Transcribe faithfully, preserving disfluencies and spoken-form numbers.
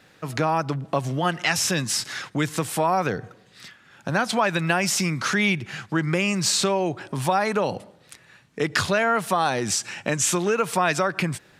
of God, of one essence with the Father. And that's why the Nicene Creed remains so vital. It clarifies and solidifies our confession